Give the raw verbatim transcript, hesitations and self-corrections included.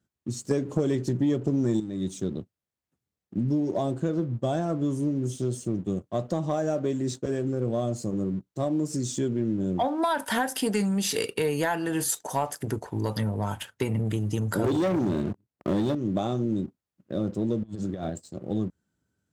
işte kolektif bir yapının eline geçiyordu. Bu Ankara'da bayağı bir uzun bir süre sürdü. Hatta hala belli işgalleri var sanırım. Tam nasıl işliyor bilmiyorum. Onlar terk edilmiş e, yerleri squat gibi kullanıyorlar benim bildiğim kadarıyla. Öyle mi? Öyle mi? Ben mi? Evet olabilir gerçi. Olabilir.